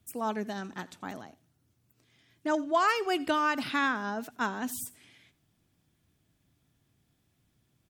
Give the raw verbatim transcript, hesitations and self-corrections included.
slaughter them at twilight. Now, why would God have us